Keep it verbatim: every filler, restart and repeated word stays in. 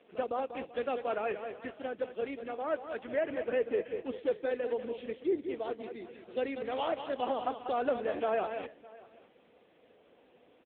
जब आप इस जगह पर आए, जिस तरह जब गरीब नवाज अजमेर में गए थे, उससे पहले वो मुशरिकीन की वादी थी, गरीब नवाज से वहां हक का अलम लहराया।